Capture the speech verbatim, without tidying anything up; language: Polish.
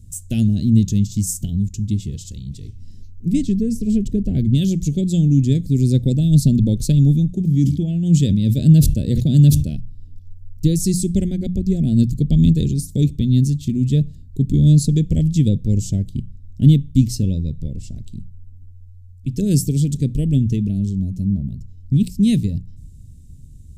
Stana, innej części Stanów, czy gdzieś jeszcze indziej. Wiecie, to jest troszeczkę tak, nie? Że przychodzą ludzie, którzy zakładają sandboxa i mówią, kup wirtualną ziemię w N F T, jako N F T. Ty jesteś super mega podjarany, tylko pamiętaj, że z twoich pieniędzy ci ludzie kupują sobie prawdziwe Porszaki, a nie pikselowe Porszaki. I to jest troszeczkę problem tej branży na ten moment. Nikt nie wie,